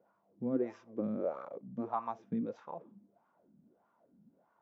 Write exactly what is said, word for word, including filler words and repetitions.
What is Bahamas famous for?